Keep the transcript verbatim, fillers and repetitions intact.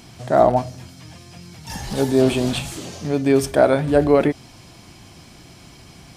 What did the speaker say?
Calma. Meu Deus, gente. Meu Deus, cara. E agora?